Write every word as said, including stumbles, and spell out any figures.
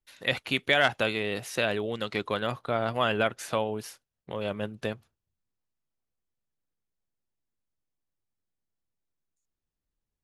Skipear hasta que sea alguno que conozcas. Bueno, el Dark Souls, obviamente.